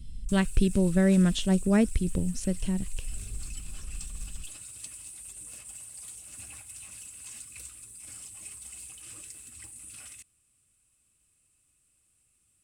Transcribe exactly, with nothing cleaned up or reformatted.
Black people very much like white people, said Kadak.